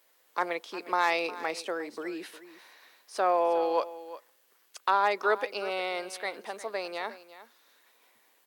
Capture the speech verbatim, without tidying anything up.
I'm going to keep my, my story brief. So I grew up in Scranton, Pennsylvania.